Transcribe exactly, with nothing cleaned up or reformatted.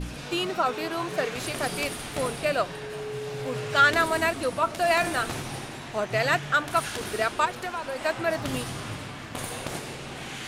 तीन फावटीं रूम सर्विशी खातीर फोन केलो, पूण काना मनार घेवपाक तयार ना. हॉटेलांत आमकां कुत्र्या पाश्ट वागयतात मरे तुमी.